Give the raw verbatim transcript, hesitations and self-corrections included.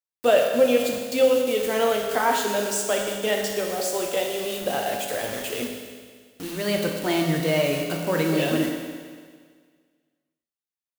But when you have to deal with the adrenaline crash and then the spike again to go wrestle again, you need that extra energy. You really have to plan your day accordingly yeah. when it